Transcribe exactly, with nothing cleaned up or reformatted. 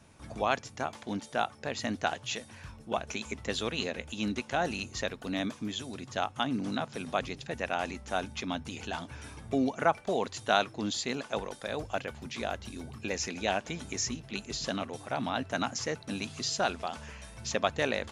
kwart ta' punt ta' persentaġġ, waqt li t-teżorier jindika li ser ikun hemm miżuri ta' għajnuna fil-Baġit Federali tal-ġimgħa d-dieħla u rapport tal-Kunsill Ewropew għar-Refuġjati u l-Eżiljati jsib li s-sena l-oħra Malta naqset milli ssalva seba' elef